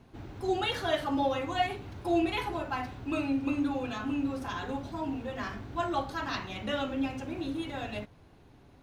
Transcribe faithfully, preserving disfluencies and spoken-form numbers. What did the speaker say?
กูไม่เคยขโมยเว้ยกูไม่ได้ขโมยไปมึงมึงดูนะมึงดูสารรูปห้องมึงด้วยนะว่าลกขนาดเนี้ยเดินมันยังจะไม่มีที่เดินเลย